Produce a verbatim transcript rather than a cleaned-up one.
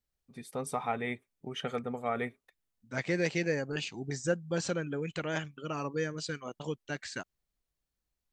يستنصح عليك ويشغل دماغه عليك. ده كده كده يا باشا، وبالذات مثلا لو انت رايح من غير عربيه مثلا وهتاخد تاكسي